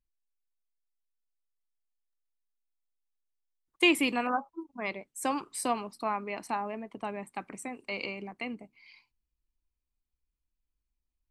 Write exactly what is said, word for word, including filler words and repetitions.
Sí, sí, no nada más son mujeres. Som- somos todavía, o sea, obviamente todavía está presente, eh, eh, latente.